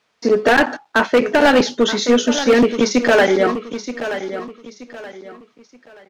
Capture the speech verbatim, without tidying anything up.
ciutat afecta la disposició social i física del lloc.